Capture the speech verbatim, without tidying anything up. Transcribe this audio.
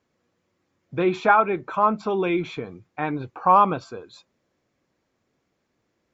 They shouted consolation and promises.